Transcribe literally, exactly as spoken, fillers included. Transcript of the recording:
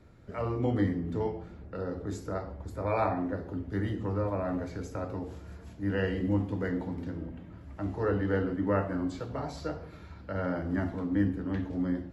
Al momento eh, questa, questa valanga, ecco, il pericolo della valanga sia stato, direi, molto ben contenuto. Ancora il livello di guardia non si abbassa, eh, naturalmente noi come